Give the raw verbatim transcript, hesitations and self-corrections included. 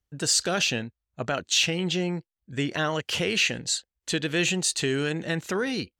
discussion about changing the allocations to divisions two and, and three.